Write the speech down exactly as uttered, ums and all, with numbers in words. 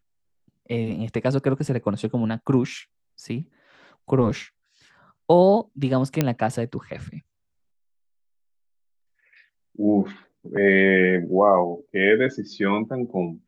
Eh, en este caso creo que se le conoció como una crush, ¿sí? Crush. O digamos que en la casa de tu jefe. Uf, eh, wow, qué decisión tan compleja.